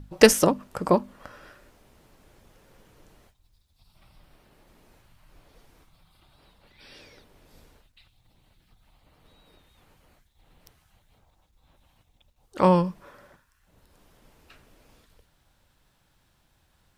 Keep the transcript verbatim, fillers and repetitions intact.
어땠어? 그거? 어,